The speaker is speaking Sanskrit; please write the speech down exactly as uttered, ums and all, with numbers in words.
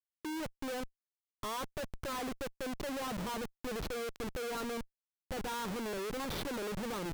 आपत्कालिकचिन्तयाभावस्य विषये चिन्तयामि तदाहं नैराश्यमनुभवामि।